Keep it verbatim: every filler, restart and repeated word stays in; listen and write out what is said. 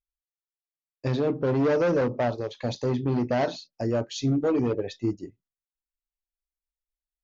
És el període del pas dels castells militars a lloc símbol i de prestigi.